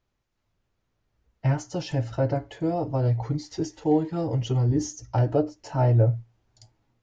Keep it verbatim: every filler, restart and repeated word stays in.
Erster Chefredakteur war der Kunsthistoriker und Journalist Albert Theile.